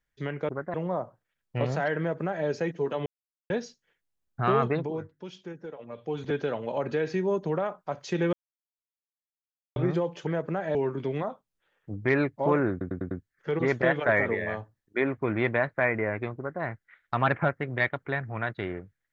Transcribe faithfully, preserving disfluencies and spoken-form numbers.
Investment कर बता दूंगा, और हम्म। साइड में अपना ऐसा ही छोटा मोटा business हाँ को बिल्कुल। बहुत पुश देते रहूंगा, पुश देते रहूंगा, और जैसे ही वो थोड़ा अच्छे लेवल अभी हम्म। जॉब छोड़ मैं अपना छोड़ दूंगा, और बिल्कुल। फिर ये उस पे बेस्ट वर्क आइडिया है। करूंगा। बिल्कुल ये बेस्ट आइडिया है, क्योंकि पता है हमारे पास एक बैकअप प्लान होना चाहिए।